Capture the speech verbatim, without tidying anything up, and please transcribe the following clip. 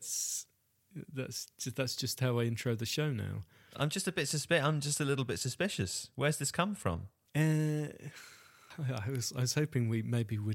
It's, that's just, that's just how I intro the show now. I'm just a bit suspi- I'm just a little bit suspicious. Where's this come from? Uh, I was I was hoping we maybe would